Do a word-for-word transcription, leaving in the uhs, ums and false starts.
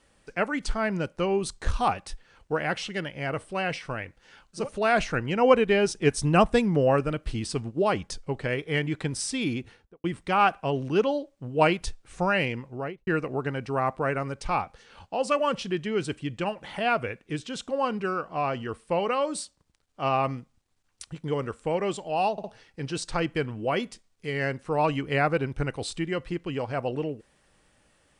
Every time that those cut, we're actually going to add a flash frame. It's a flash frame. You know what it is? It's nothing more than a piece of white, okay? And you can see that we've got a little white frame right here that we're going to drop right on the top. All I want you to do is, if you don't have it, is just go under uh, your photos. Um, you can go under Photos All and just type in white. And for all you Avid and Pinnacle Studio people, you'll have a little